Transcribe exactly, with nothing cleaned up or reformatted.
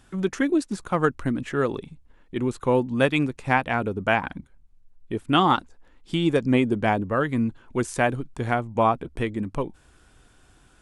If the trick was discovered prematurely, it was called letting the cat out of the bag. If not, he that made the bad bargain was said to have bought a pig in a poke.